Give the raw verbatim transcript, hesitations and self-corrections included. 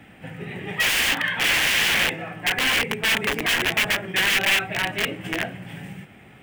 Tapi dikondisikan kepada bendera P A C, ya.